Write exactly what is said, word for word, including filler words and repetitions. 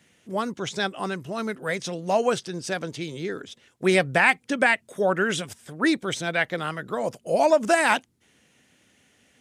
one percent unemployment rates, the lowest in seventeen years. We have back-to-back quarters of three percent economic growth. All of that